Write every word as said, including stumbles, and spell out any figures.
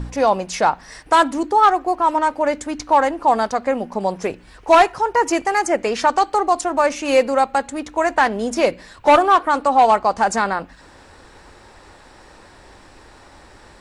অমিত শাহ তার দ্রুত আরোগ্য কামনা করে টুইট করেন কর্ণাটকের মুখ্যমন্ত্রী। কয়েক ঘন্টা যেতে না যেতেই সাতাত্তর বছর বয়সী ইয়েদুরাপ্পা টুইট করে তার নিজের করোনা আক্রান্ত হওয়ার কথা জানান।